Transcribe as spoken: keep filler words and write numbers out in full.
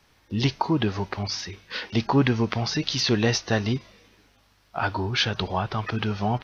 l'écho de vos pensées, l'écho de vos pensées qui se laissent aller à gauche, à droite, un peu devant,